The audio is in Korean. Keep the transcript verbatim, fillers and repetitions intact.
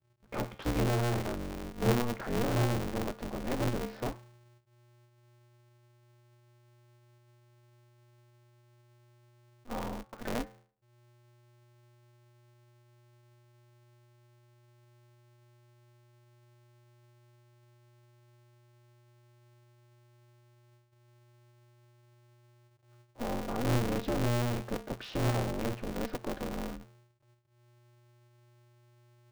격투기나 이런 몸으로 단련하는 운동 같은 건 해본 적 있어? 아, 그래? 어, 나는 예전에 그 복싱을 오 년 정도 했었거든.